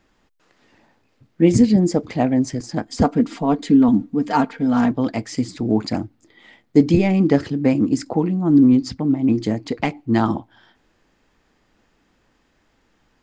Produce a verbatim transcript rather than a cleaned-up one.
Residents of Clarence have su- suffered far too long without reliable access to water. The D A in Daglerbeng is calling on the municipal manager to act now